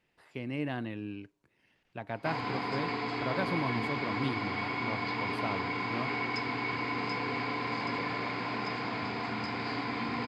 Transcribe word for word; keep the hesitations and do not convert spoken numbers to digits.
generan el, la catástrofe, pero acá somos nosotros mismos los responsables, ¿no?